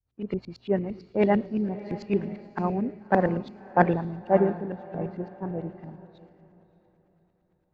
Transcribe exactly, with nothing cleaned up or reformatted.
y decisiones eran inaccesibles aún para los parlamentarios de los países americanos.